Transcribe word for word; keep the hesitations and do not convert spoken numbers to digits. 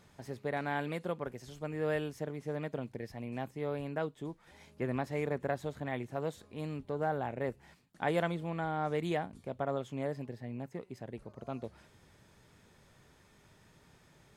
Se esperan al metro porque se ha suspendido el servicio de metro entre San Ignacio e Indautxu y además hay retrasos generalizados en toda la red. Hay ahora mismo una avería que ha parado las unidades entre San Ignacio y Sarrico. Por tanto,